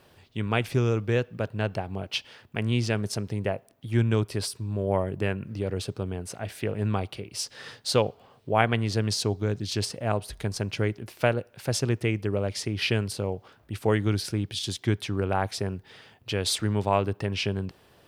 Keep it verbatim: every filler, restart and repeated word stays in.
You might feel a little bit, but not that much. Magnesium is something that you notice more than the other supplements, I feel, in my case. So why magnesium is so good, it just helps to concentrate. It fa- facilitates the relaxation. So before you go to sleep, it's just good to relax and just remove all the tension. And